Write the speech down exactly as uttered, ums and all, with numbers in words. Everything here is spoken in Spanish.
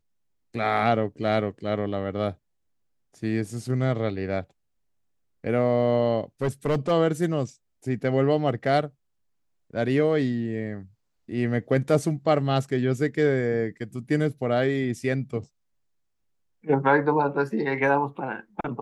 Claro, claro, claro, la verdad. Sí, eso es una realidad. Pero pues pronto a ver si nos, si te vuelvo a marcar, Darío, y, eh, y me cuentas un par más, que yo sé que, que tú tienes por ahí cientos. Perfecto, pues así que quedamos para, para